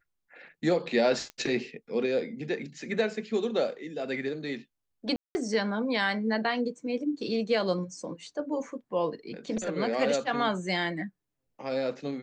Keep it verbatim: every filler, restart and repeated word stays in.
Yok ya şey oraya gide, gidersek iyi olur da illa da gidelim değil. Gideriz canım, yani neden gitmeyelim ki, ilgi alanın sonuçta bu futbol, E, kimse buna tabii hayatının karışamaz yani. hayatının